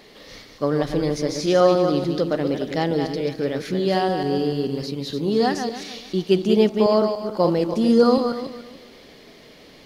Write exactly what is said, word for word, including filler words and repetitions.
con la financiación del Instituto Panamericano de Historia y Geografía de Naciones Unidas, y que tiene por cometido